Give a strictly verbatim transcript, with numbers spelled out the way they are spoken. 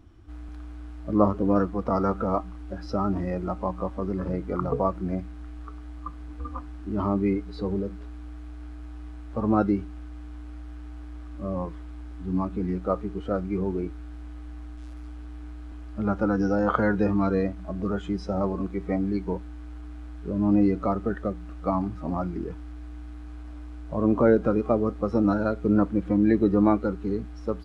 अल्लाह तबारक व तआला का एहसान है, अल्लाह पाक का फ़ज़ल है कि अल्लाह पाक ने यहाँ भी सहूलत फरमा दी और जुमा के लिए काफ़ी कुशादगी हो गई। अल्लाह ताला जज़ाए खैर दे हमारे अब्दुल रशीद साहब और उनकी फ़ैमिली को, जो उन्होंने ये कारपेट का काम संभाल लिया और उनका ये तरीक़ा बहुत पसंद आया कि उन्होंने अपनी फ़ैमिली को जमा करके सब